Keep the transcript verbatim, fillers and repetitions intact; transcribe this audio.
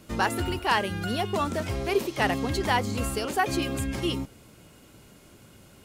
Basta clicar em Minha Conta, verificar a quantidade de selos ativos e